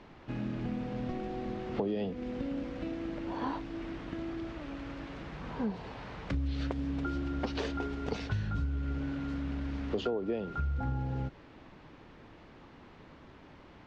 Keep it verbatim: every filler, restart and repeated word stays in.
我愿意。我说我愿意。